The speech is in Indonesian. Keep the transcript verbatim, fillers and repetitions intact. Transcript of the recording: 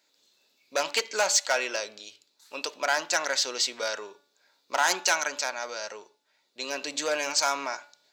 Bangkitlah sekali lagi untuk merancang resolusi baru, merancang rencana baru, dengan tujuan yang sama,